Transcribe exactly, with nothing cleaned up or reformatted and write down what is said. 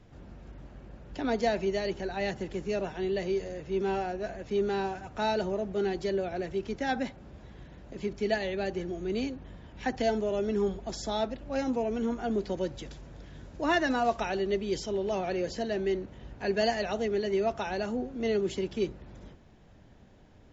كما جاء في ذلك الآيات الكثيرة عن الله فيما, فيما قاله ربنا جل وعلا في كتابه في ابتلاء عباده المؤمنين حتى ينظر منهم الصابر وينظر منهم المتضجر. وهذا ما وقع للنبي صلى الله عليه وسلم من البلاء العظيم الذي وقع له من المشركين.